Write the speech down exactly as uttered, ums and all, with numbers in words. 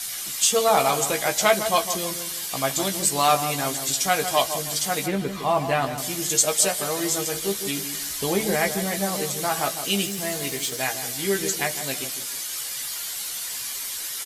chill out. I was like, I tried to talk to him. Um, I joined his lobby, and I was just trying to talk to him, just trying to get him to calm down. Like, he was just upset for no reason. I was like, look, dude, the way you're acting right now is not how any clan leader should act. Like, you are just acting like a